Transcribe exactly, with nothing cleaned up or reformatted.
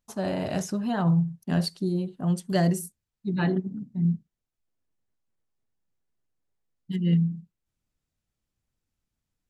é, é surreal. Eu acho que é um dos lugares que vale muito a pena. É.